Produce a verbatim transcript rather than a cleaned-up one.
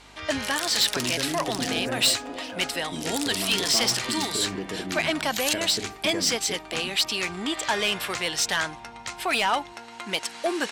Een basispakket voor ondernemers. Met wel honderdvierenzestig tools. Voor M K B'ers en Z Z P'ers die er niet alleen voor willen staan. Voor jou, met onbeperkt